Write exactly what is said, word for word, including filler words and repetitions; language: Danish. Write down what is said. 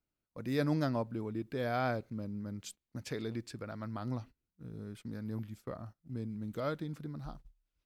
Og det, jeg nogle gange oplever lidt, det er, at man, man, man taler lidt til, hvad der man mangler, øh, som jeg nævnte lige før. Men, men gør det inden for det, man har.